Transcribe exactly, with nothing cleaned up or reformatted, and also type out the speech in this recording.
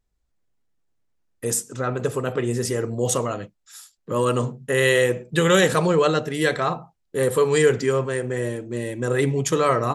Es, realmente fue una experiencia así hermosa para mí. Pero bueno, eh, yo creo que dejamos igual la trivia acá. Eh, fue muy divertido, me, me, me, me reí mucho, la verdad.